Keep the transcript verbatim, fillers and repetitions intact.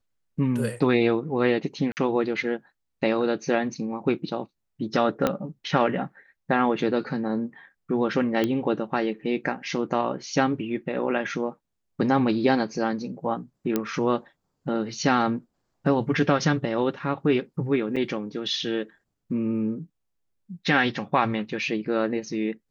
嗯，对，对，我也听说过，就是北欧的自然景观会比较比较的漂亮。当然，我觉得可能如果说你在英国的话，也可以感受到相比于北欧来说不那么一样的自然景观。比如说，呃，像，哎，我不知道像北欧它会会不会有那种就是，嗯，这样一种画面，就是一个类似于